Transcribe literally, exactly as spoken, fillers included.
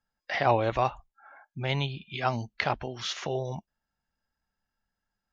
However, many young couples form